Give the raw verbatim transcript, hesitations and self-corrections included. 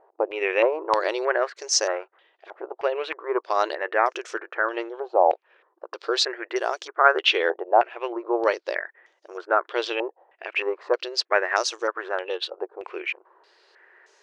but neither they nor anyone else can say, after the plan was agreed upon and adopted for determining the result, that the person who did occupy the chair did not have a legal right there, and was not president after the acceptance by the House of Representatives of the conclusion.